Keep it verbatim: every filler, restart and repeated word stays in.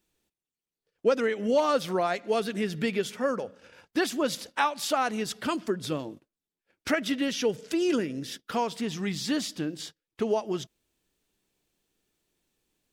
Whether it was right wasn't his biggest hurdle. This was outside his comfort zone. Prejudicial feelings caused his resistance to what was